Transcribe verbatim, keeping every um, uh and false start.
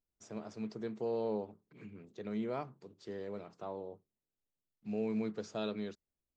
Hace, hace mucho tiempo que no iba porque, bueno, ha estado muy, muy pesada la universidad.